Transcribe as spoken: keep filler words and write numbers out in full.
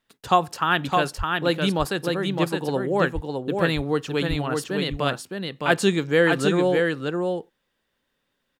tough time because tough time like because, Demo said, it's like a very difficult, it's a very award, difficult award, depending on which way you want to spin it. But spin it. But I took it very I literal, took it very literal.